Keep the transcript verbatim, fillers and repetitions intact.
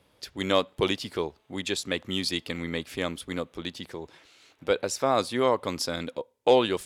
we're not political. We just make music and we make films. We're not political. But as far as you are concerned, all your